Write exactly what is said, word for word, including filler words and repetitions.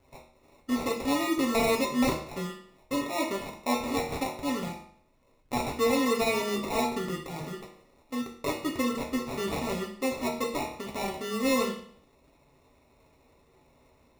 You should come and be married at Nixon in August or perhaps September. That's the only way in which I can be paid, and if we can speak some time, we'll have the breakfast out in the room.